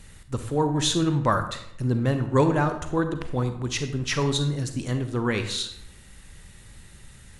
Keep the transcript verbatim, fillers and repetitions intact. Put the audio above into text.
The four were soon embarked, and the men rowed out toward the point which had been chosen as the end of the race.